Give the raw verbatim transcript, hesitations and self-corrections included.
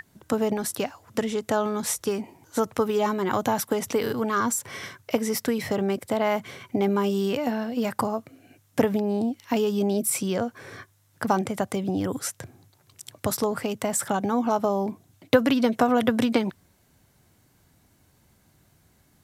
odpovědnosti a udržitelnosti zodpovídáme na otázku, jestli u nás existují firmy, které nemají jako první a jediný cíl kvantitativní růst. Poslouchejte s chladnou hlavou. Dobrý den, Pavle, dobrý den.